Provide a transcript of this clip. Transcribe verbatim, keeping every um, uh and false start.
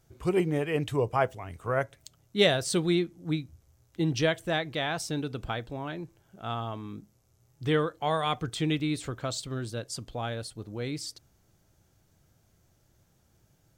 putting it into a pipeline, correct? Yeah, so we, we inject that gas into the pipeline. Um, there are opportunities for customers that supply us with waste.